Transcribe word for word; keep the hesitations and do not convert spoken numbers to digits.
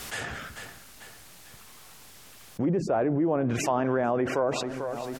We decided we wanted to define reality for ourselves.